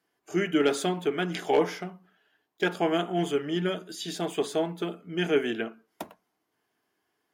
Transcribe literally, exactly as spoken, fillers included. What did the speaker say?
Rue de la Sente Manicroche, quatre-vingt-onze mille six cent soixante Méréville